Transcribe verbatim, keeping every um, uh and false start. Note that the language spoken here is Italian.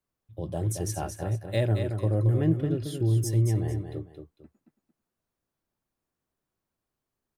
o danze sacre erano il coronamento del suo insegnamento.